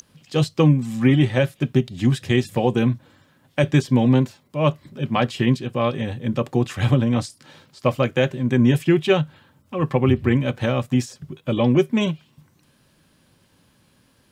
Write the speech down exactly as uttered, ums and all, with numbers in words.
just don't really have the big use case for them at this moment, but it might change if I uh, end up go traveling or st stuff like that in the near future. I will probably bring a pair of these along with me.